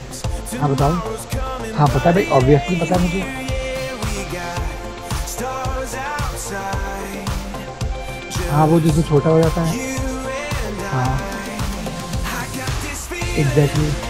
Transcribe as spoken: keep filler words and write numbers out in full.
हाँ बताओ। हाँ पता है भाई, ऑब्वियसली पता है मुझे। हाँ वो जिससे छोटा हो जाता है। हाँ एग्जैक्टली।